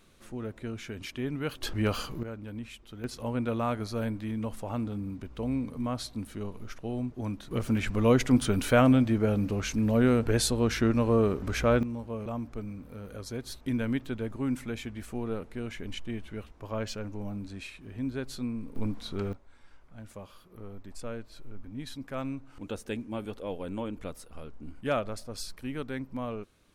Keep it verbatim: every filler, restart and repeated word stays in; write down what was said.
vor der Kirche entstehen wird. Wir werden ja nicht zuletzt auch in der Lage sein, die noch vorhandenen Betonmasten für Strom und öffentliche Beleuchtung zu entfernen. Die werden durch neue, bessere, schönere, bescheidenere Lampen äh, ersetzt. In der Mitte der Grünfläche, die vor der Kirche entsteht, wird Bereich sein, wo man sich hinsetzen und äh, einfach äh, die Zeit äh, genießen kann. Und das Denkmal wird auch einen neuen Platz erhalten? Ja, das, das Kriegerdenkmal